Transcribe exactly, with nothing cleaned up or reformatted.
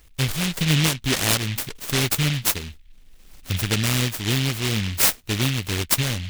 Well, how can we not be adding to eternity, and to the marriage ring of rings, the ring of the return?